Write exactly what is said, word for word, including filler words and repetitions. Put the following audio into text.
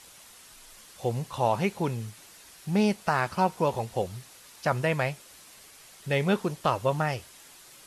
ผมขอให้คุณเมตตาครอบครัวของผมจำได้ไหมในเมื่อคุณตอบว่าไม่